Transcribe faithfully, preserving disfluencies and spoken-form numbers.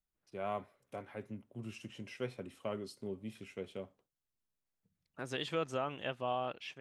Ja, dann halt ein gutes Stückchen schwächer. Die Frage ist nur, wie viel schwächer? Also ich würde sagen, er war